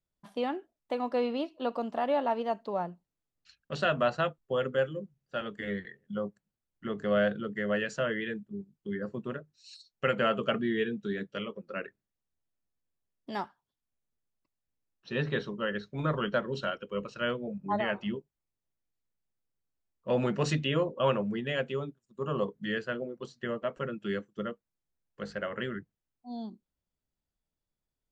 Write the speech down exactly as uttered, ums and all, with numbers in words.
tengo que vivir lo contrario a la vida actual. O sea, vas a poder verlo, o sea, lo que, lo, lo que va, lo que vayas a vivir en tu, tu vida futura, pero te va a tocar vivir en tu vida actual lo contrario. No, Sí, es que es, un- es como una ruleta rusa, te puede pasar algo muy claro, negativo o muy positivo, ah, bueno, muy negativo en tu futuro, lo vives algo muy positivo acá, pero en tu vida futura pues será horrible. mm,